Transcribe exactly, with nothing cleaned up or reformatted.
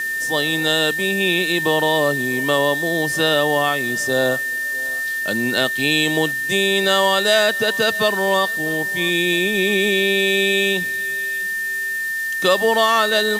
وصينا به إبراهيم وموسى وعيسى أن أقيموا الدين ولا تتفرقوا فيه كبر على